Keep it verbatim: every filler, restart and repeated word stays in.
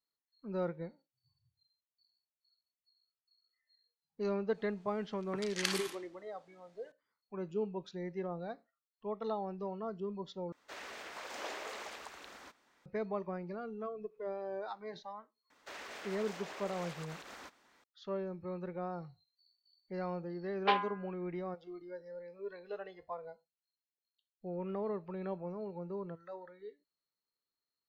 இதோ இருக்கு. இதை வந்து டென் பாயிண்ட்ஸ் வந்தோடனே ரெமெடி பண்ணி பண்ணி அப்படியே வந்து உங்களுடைய ஜூம் பாக்ஸில் ஏற்றிடுவாங்க. டோட்டலாக வந்தோன்னா ஜூம் பாக்ஸில் உள்ள பேபால்க்கு வாங்கிக்கலாம், இல்லை வந்து அமேசான் இதே கிஃப்ட் கார்டாக வாங்கிக்கலாம். ஸோ இது இப்போ வந்திருக்கா இதான் வந்து இதே இதில் வந்து ஒரு மூணு வீடியோ அஞ்சு வீடியோ இதே மாதிரி வந்து ரெகுலராக நீங்கள் பாருங்கள். ஒன் ஹவர் ஒர்க் பண்ணிங்கன்னா போதும் உங்களுக்கு வந்து ஒரு நல்ல ஒரு